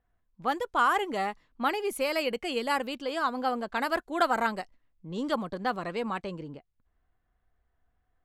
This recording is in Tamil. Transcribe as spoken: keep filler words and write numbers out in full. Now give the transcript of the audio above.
வந்து பாருங்க, மனைவி சேலை எடுக்க எல்லார் வீட்லயும் அவங்க அவங்க கணவர் கூட வர்றாங்க. நீங்க மட்டும் தான் வரவே மாட்டேங்கிறீங்க.